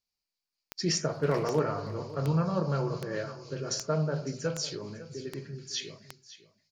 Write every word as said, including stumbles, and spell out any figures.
Si sta però lavorando ad una norma europea per la standardizzazione delle definizioni.